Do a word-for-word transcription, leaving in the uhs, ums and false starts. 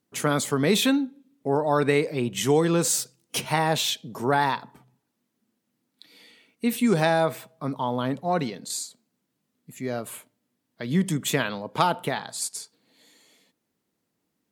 transformation, or are they a joyless cash grab? If you have an online audience, if you have a YouTube channel, a podcast,